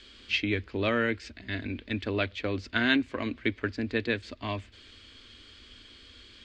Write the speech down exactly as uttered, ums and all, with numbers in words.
Shia clerics and intellectuals and from representatives of